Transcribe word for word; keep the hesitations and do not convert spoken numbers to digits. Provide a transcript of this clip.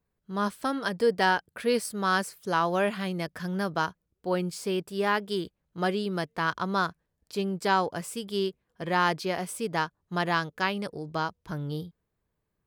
ꯃꯐꯝ ꯑꯗꯨꯗ Christmas flower ꯍꯥꯏꯅ ꯈꯪꯅꯕ ꯄꯣꯏꯟꯁꯦꯇꯤꯌꯥꯒꯤ ꯃꯔꯤ ꯃꯇꯥ ꯑꯃ ꯆꯤꯡꯖꯥꯎ ꯑꯁꯤꯒꯤ ꯔꯥꯖ꯭ꯌ ꯑꯁꯤꯗ ꯃꯔꯥꯡ ꯀꯥꯏꯅ ꯎꯕ ꯐꯪꯏ꯫